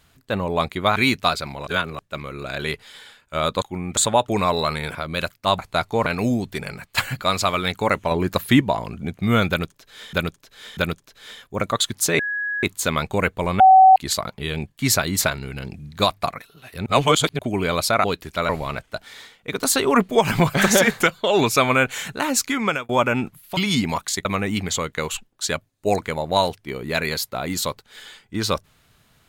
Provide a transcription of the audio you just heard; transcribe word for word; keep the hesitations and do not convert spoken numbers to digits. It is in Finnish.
Sitten ollaankin vähän riitaisemmalla työnlättämöllä, eli äh, kun tässä vapun alla, niin meidät tapahtaa Koren uutinen, että kansainvälinen koripalloliitto FIBA on nyt myöntänyt, myöntänyt, myöntänyt vuoden kaksikymmentäseitsemän koripallon kisa, kisaisännyyden Qatarille. Ja nauhoissa kuulijalla Särä voitti tällä vaan, että eikö tässä juuri puolen vuotta sitten ollut semmoinen lähes kymmenen vuoden kliimaksi tämmöinen ihmisoikeuksia polkeva valtio järjestää isot, isot